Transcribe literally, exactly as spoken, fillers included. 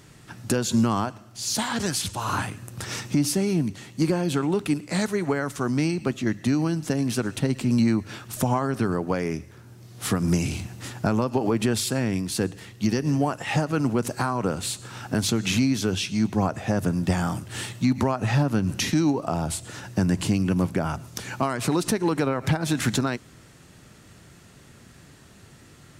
does not satisfy. He's saying, you guys are looking everywhere for me, but you're doing things that are taking you farther away from me. I love what we just sang. Said, you didn't want heaven without us. And so Jesus, you brought heaven down. You brought heaven to us and the kingdom of God. All right, so let's take a look at our passage for tonight.